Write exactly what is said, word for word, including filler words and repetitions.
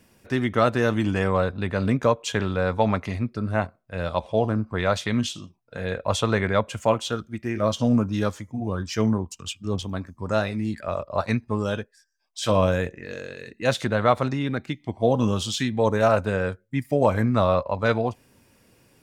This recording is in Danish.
Det vi gør, det er, at vi laver, lægger en link op til, uh, hvor man kan hente den her uh, rapport inde på jeres hjemmeside. Uh, og så lægger det op til folk selv. Vi deler også nogle af de her figurer i show notes og så videre, så man kan gå derind i og, og hente noget af det. Så uh, jeg skal da i hvert fald lige ind og kigge på kortet og så se, hvor det er, at uh, vi bor henne og, og hvad vores